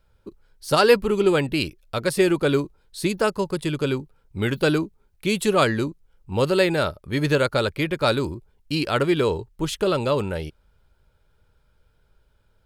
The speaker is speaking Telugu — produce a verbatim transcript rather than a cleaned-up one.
సాలెపురుగులు వంటి అకశేరుకలు, సీతాకోకచిలుకలు, మిడుతలు, కీచురాళ్ళు మొదలైన వివిధ రకాల కీటకాలు ఈ అడవిలో పుష్కలంగా ఉన్నాయి.